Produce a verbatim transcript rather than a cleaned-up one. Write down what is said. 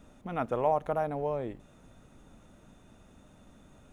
มันอาจจะรอดก็ได้นะเว้ย